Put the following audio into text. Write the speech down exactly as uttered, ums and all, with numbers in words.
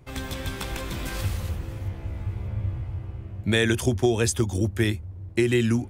Mais le troupeau reste groupé et les loups